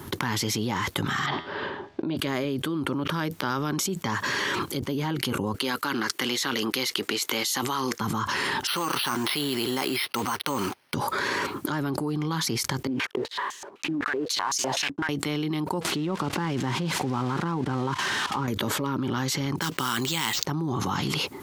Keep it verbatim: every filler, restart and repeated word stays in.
pääsisi jäähtymään, mikä ei tuntunut haittaavan sitä, että jälkiruokia kannatteli salin keskipisteessä valtava, sorsan siivillä istuva tonttu, aivan kuin lasista tehty, jonka itse asiassa taiteellinen kokki joka päivä hehkuvalla raudalla aito flaamilaiseen tapaan jäästä muovaili.